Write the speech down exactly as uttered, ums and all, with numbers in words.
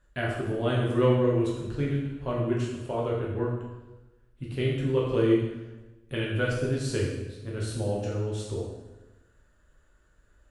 After the line of railroad was completed upon which the father had worked, he came to Laclede and invested his savings in a small general store.